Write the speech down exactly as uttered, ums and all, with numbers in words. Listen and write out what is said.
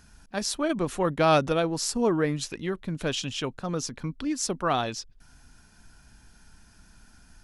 I swear before God that I will so arrange that your confession shall come as a complete surprise.